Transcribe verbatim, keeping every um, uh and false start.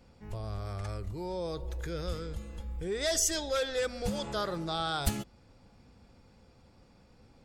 Погодка, весело ли, муторно?